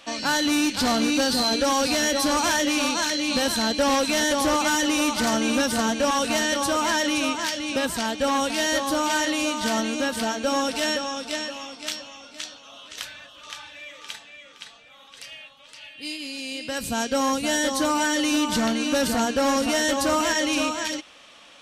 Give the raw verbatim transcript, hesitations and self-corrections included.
علی جان به فدای تو علی به فدای تو علی جان به فدای تو علی به فدای تو علی جان به فدای به فدای تو علی جان به فدای تو علی